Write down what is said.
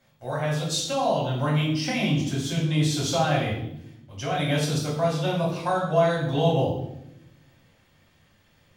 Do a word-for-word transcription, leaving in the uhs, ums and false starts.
or has it stalled in bringing change to Sudanese society? Well, joining us is the president of Hardwired Global.